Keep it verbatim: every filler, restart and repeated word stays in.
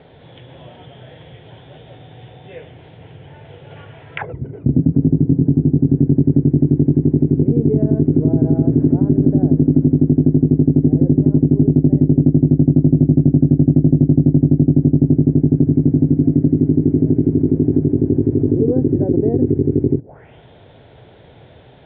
Kita geber.